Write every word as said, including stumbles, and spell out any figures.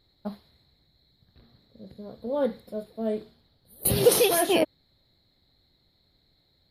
That's not blood, that's like pressure.